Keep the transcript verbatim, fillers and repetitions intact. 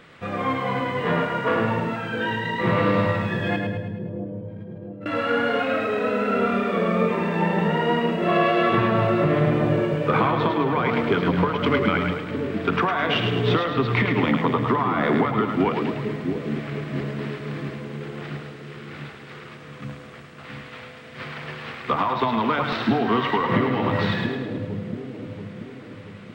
The house on the right is the first to ignite. The trash serves as kindling for the dry, weathered wood. The house on the left smolders for a few moments.